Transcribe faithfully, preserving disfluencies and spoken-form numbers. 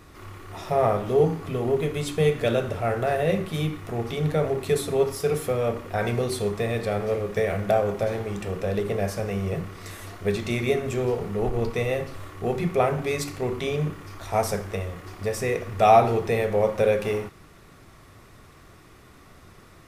हाँ, लोग लोगों के बीच में एक गलत धारणा है कि प्रोटीन का मुख्य स्रोत सिर्फ एनिमल्स होते हैं, जानवर होते हैं, अंडा होता है, मीट होता है, लेकिन ऐसा नहीं है। वेजिटेरियन जो लोग होते हैं वो भी प्लांट बेस्ड प्रोटीन खा सकते हैं। जैसे दाल होते हैं बहुत तरह के।